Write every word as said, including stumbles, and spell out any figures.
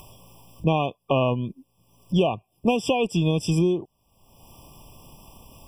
那嗯 ，Yeah， 那下一集呢，其实